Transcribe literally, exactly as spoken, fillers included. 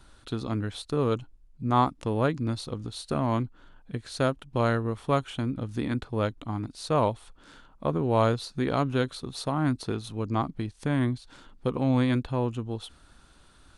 which is understood, not the likeness of the stone, except by a reflection of the intellect on itself. Otherwise, the objects of sciences would not be things, but only intelligible.